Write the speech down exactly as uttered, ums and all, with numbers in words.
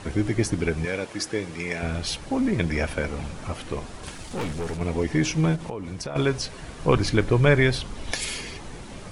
Βρεθείτε και στην πρεμιέρα της ταινίας. Πολύ ενδιαφέρον αυτό. Όλοι μπορούμε να βοηθήσουμε. All in challenge. Όλες οι λεπτομέρειες